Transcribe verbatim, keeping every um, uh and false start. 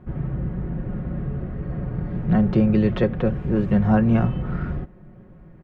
ninety angle retractor used in hernia.